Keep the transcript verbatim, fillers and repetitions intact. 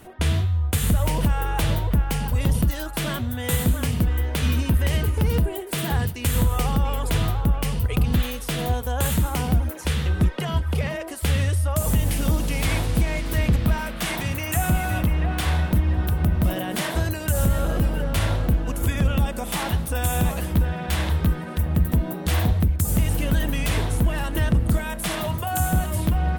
So high, we're still climbing, even here inside these walls, breaking each other's hearts, and we don't care 'cause we're so in too deep. Can't think about giving it up, but I never knew love would feel like a heart attack. It's killing me, swear I never cried so much.